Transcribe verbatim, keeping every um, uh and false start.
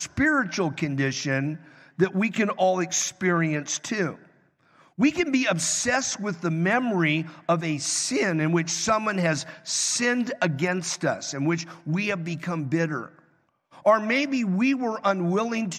spiritual condition that we can all experience too. We can be obsessed with the memory of a sin in which someone has sinned against us, in which we have become bitter. Or maybe we were unwilling